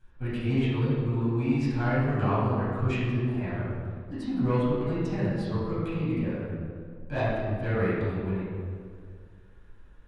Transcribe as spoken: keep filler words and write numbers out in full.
But occasionally, when Louise tied her doll in her cushioned hammock, the two girls would play tennis or croquet together, Beth invariably winning.